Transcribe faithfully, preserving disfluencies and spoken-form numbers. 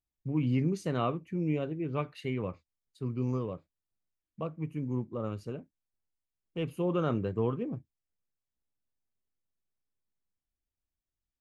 Bu yirmi sene abi tüm dünyada bir rock şeyi var. Çılgınlığı var. Bak bütün gruplara mesela. Hepsi o dönemde. Doğru değil mi?